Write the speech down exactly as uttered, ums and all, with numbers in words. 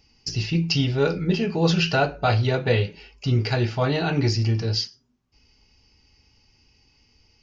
ist die fiktive, mittelgroße Stadt Bahia Bay, die in Kalifornien angesiedelt ist.